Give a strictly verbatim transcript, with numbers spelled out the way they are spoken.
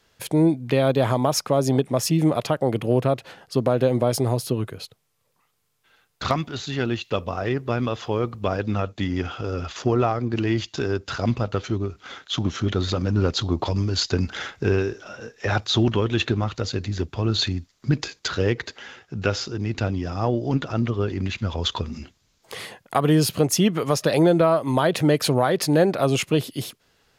der der Hamas quasi mit massiven Attacken gedroht hat, sobald er im Weißen Haus zurück ist. Trump ist sicherlich dabei beim Erfolg. Biden hat die äh, Vorlagen gelegt. Äh, Trump hat dafür ge- zugeführt, dass es am Ende dazu gekommen ist. Denn äh, er hat so deutlich gemacht, dass er diese Policy mitträgt, dass Netanyahu und andere eben nicht mehr raus konnten. Aber dieses Prinzip, was der Engländer Might makes right nennt, also sprich, ich